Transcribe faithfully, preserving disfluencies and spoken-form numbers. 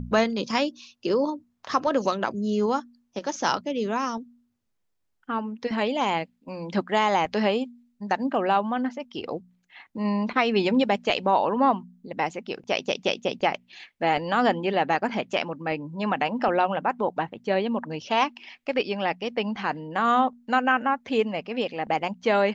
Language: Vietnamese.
bên thì thấy kiểu không có được vận động nhiều á, thì có sợ cái điều đó không? Không, tôi thấy là ừ, thực ra là tôi thấy đánh cầu lông á nó sẽ kiểu ừm, thay vì giống như bà chạy bộ đúng không, là bà sẽ kiểu chạy chạy chạy chạy chạy và nó gần như là bà có thể chạy một mình, nhưng mà đánh cầu lông là bắt buộc bà phải chơi với một người khác. Cái tự nhiên là cái tinh thần nó nó nó nó thiên về cái việc là bà đang chơi